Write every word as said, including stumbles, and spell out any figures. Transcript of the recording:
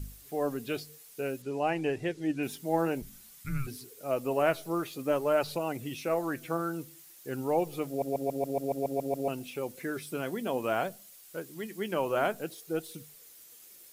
before, but just the, the line that hit me this morning is uh, the last verse of that last song. He shall return in robes of one shall pierce the night. We know that. We we know that. That's that's